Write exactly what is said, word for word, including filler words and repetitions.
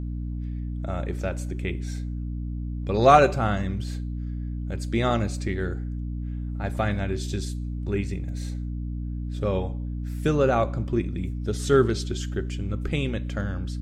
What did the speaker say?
uh, if that's the case. But a lot of times, let's be honest here, I find that it's just laziness. So fill it out completely. The service description, the payment terms,